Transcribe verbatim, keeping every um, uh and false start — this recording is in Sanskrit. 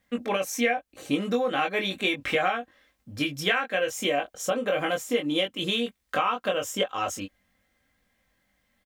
पुरस्य हिन्दूनागरिकेभ्यः जिज़्याकरस्य सङ्ग्रहणस्य नियतिः काकरस्य आसीत्।